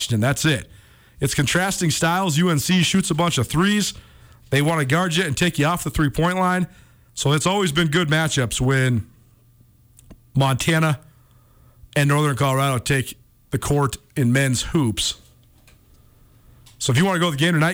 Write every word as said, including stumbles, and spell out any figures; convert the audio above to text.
and that's it. It's contrasting styles. U N C shoots a bunch of threes. They want to guard you and take you off the three-point line. So it's always been good matchups when Montana and Northern Colorado take the court in men's hoops. So if you want to go to the game tonight,